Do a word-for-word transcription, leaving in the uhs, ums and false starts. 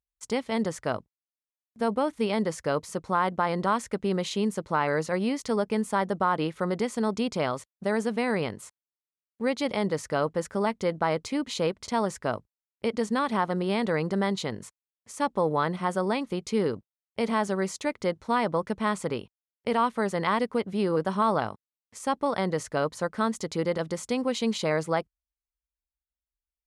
Stiff endoscope. Though both the endoscopes supplied by endoscopy machine suppliers are used to look inside the body for medicinal details, there is a variance. Rigid endoscope is collected by a tube-shaped telescope. It does not have a meandering dimensions. Supple one has a lengthy tube. It has a restricted pliable capacity. It offers an adequate view of the hollow. Supple endoscopes are constituted of distinguishing shares like